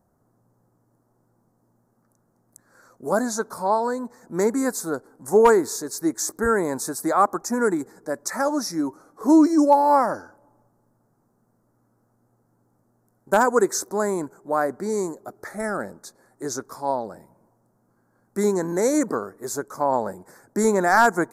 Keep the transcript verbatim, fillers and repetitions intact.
What is a calling? Maybe it's the voice, it's the experience, it's the opportunity that tells you who you are. That would explain why being a parent is a calling. Being a neighbor is a calling. Being an advocate